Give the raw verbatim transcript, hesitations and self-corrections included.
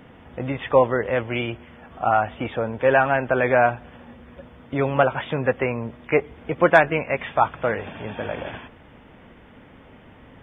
discover every uh, season. Kailangan talaga yung malakas yung dating. Importante yung X factor eh. Yun talaga.